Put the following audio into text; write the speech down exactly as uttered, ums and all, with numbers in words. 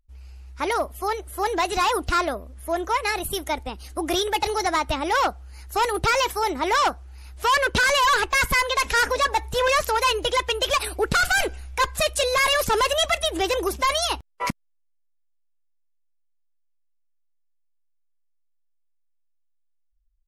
Hello, phone phone बज रहा है, उठा लो। फोन को ना रिसीव करते हैं, वो ग्रीन बटन को दबाते हैं। हेलो, फोन उठा ले, फोन। हेलो, फोन उठा ले। ओ हटा शाम के खाक हो जा, बत्ती हो जा, सो जा, इंटिकले पिंटिकले, उठा फोन। कब से चिल्ला रहे हो, समझ नहीं पड़ती, बेजन घुसता नहीं है।